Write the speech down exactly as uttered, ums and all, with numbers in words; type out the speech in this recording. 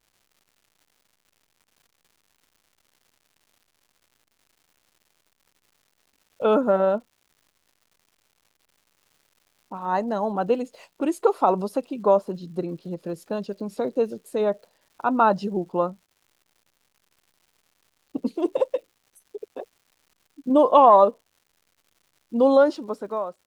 Aham. Ai, não, uma delícia. Por isso que eu falo, você que gosta de drink refrescante, eu tenho certeza que você ia amar de rúcula. No, ó, no lanche você gosta?